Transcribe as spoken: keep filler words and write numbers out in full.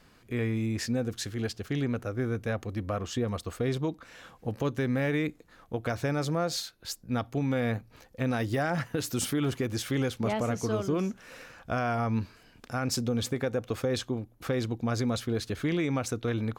Η συνέντευξη, φίλες και φίλοι, μεταδίδεται από την παρουσία μας στο Facebook, οπότε Μέρη, ο καθένας μας να πούμε ένα γεια στους φίλους και τις φίλες που μας παρακολουθούν. Α, αν συντονιστήκατε από το Facebook, Facebook μαζί μας, φίλες και φίλοι, είμαστε το ελληνικό